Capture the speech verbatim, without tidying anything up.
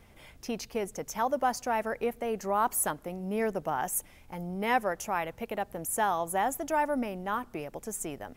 Teach kids to tell the bus driver if they drop something near the bus and never try to pick it up themselves, as the driver may not be able to see them.